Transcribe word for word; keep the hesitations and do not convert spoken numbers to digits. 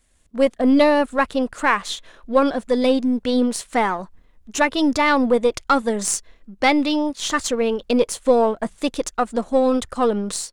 With a nerve-wracking crash, one of the laden beams fell, dragging down with it others, bending, shattering in its fall a thicket of the horned columns.